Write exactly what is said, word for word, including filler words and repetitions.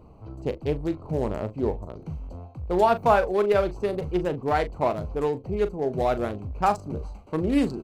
to every corner of your home. The Wi-Fi audio extender is a great product that will appeal to a wide range of customers, from users